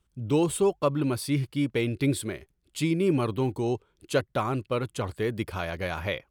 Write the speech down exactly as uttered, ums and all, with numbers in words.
دو سو قبل مسیح کی پینٹنگز میں چینی مردوں کو چٹان پر چڑھتے دکھایا گیا ہے۔